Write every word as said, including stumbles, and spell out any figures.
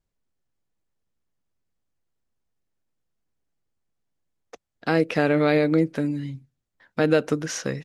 Ai, cara, vai aguentando aí. Vai dar tudo certo.